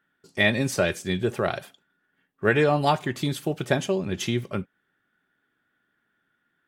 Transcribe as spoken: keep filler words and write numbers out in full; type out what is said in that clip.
and insights needed to thrive. Ready to unlock your team's full potential and achieve un-